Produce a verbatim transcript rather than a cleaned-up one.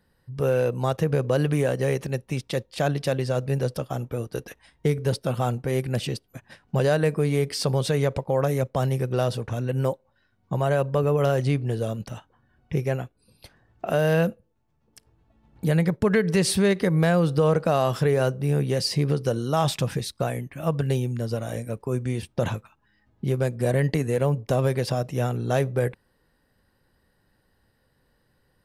माथे पे बल भी आ जाए, इतने तीस चालीस चालीस आदमी दस्तरखान पे होते थे, एक दस्तरखान पे एक नशिस्त में। मजा ले कोई एक समोसा या पकौड़ा या पानी का गिलास उठा ले, नो। हमारे अब्बा का बड़ा अजीब निज़ाम था, ठीक है ना। यानी कि पुट इट दिस वे कि मैं उस दौर का आखिरी आदमी हूँ। Yes, he was the last of his kind. अब नहीं नज़र आएगा कोई भी इस तरह का, ये मैं गारंटी दे रहा हूँ दावे के साथ यहाँ लाइव बैठ